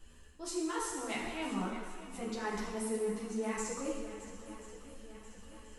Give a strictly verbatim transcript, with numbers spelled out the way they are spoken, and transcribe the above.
Well, she must know Aunt Pamela, said John Tennyson enthusiastically.